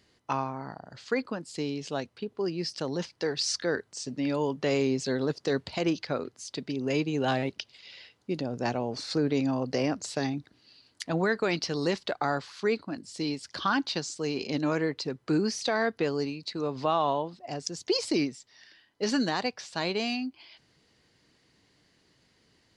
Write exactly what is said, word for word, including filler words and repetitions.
our frequencies, like people used to lift their skirts in the old days or lift their petticoats to be ladylike, you know, that old fluting old dance thing. And we're going to lift our frequencies consciously in order to boost our ability to evolve as a species. Isn't that exciting?